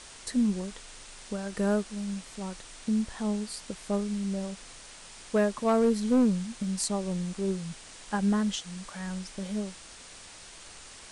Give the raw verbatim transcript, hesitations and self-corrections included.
Tunward, where gurgling flood impels the foamy mill, where quarries loom in solemn gloom, a mansion crowns the hill.